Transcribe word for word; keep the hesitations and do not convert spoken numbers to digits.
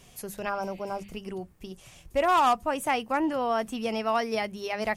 suonavano con altri gruppi, però poi sai, quando ti viene voglia di avere a